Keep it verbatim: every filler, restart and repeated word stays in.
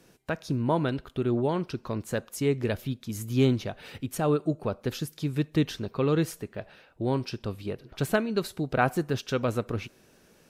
taki moment, który łączy koncepcję, grafiki, zdjęcia i cały układ, te wszystkie wytyczne, kolorystykę, łączy to w jedno. Czasami do współpracy też trzeba zaprosić